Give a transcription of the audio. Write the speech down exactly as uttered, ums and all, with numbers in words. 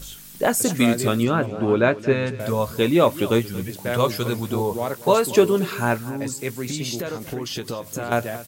دست بریتانیا از دولت داخلی آفریقای جنوبی کوتاه شده بود و باعث شد اون هر روز بیشتر و پرشتاب‌تر